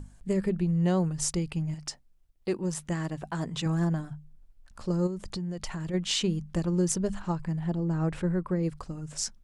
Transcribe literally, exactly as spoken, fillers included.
There could be no mistaking it. It was that of Aunt Joanna, clothed in the tattered sheet that Elizabeth Hockin had allowed for her grave clothes.